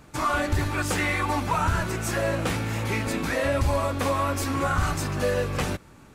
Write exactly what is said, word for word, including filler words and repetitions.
Ты красивым в одете, и тебе вот восемнадцать лет.